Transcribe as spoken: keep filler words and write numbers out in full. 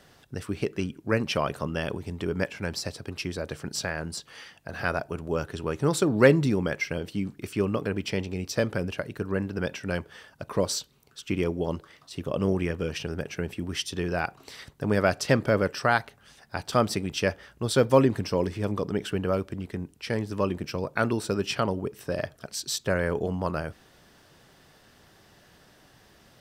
And if we hit the wrench icon there, we can do a metronome setup and choose our different sounds and how that would work as well. You can also render your metronome. If, you, if you're not going to be changing any tempo in the track, you could render the metronome across Studio One. So you've got an audio version of the metronome if you wish to do that. Then we have our tempo of our track, our time signature, and also volume control. If you haven't got the mix window open, you can change the volume control and also the channel width there. That's stereo or mono.